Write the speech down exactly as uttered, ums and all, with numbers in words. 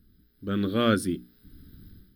بنغازي